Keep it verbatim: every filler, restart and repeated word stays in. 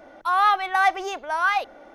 เออไปเลยไปหยิบเลย